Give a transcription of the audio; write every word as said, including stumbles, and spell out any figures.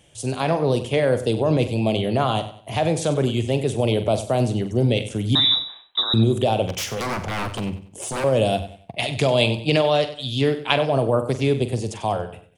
And I don't really care if they were making money or not. Having somebody you think is one of your best friends and your roommate for years moved out of a trailer park in Florida going, you know what, you're I don't want to work with you because it's hard.